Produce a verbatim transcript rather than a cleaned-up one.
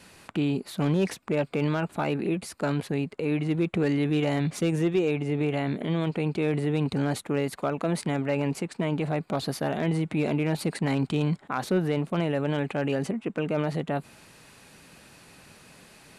कि Sony Xperia ten Mark five, it comes with eight G B, twelve G B RAM, six G B, eight G B RAM and one twenty-eight G B internal storage. Qualcomm Snapdragon six ninety-five processor and G P U Adreno six nineteen. Asus Zenfone eleven Ultra dual set triple camera setup.